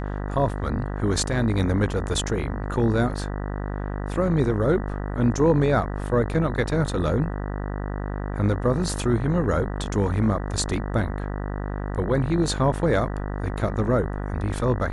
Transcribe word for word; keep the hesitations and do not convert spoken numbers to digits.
Halfman, who was standing in the middle of the stream, called out, "Throw me the rope and draw me up, for I cannot get out alone." And the brothers threw him a rope to draw him up the steep bank. But when he was halfway up, they cut the rope, and he fell back